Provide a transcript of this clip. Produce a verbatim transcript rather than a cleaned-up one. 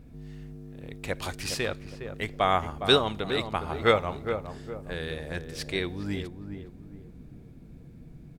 kan praktisere det. Ikke bare ved om det, men ikke bare har hørt om det. At det sker ude i